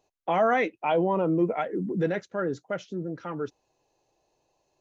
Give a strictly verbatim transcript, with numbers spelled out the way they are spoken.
All right, I want to move. I, the next part is questions and conversations.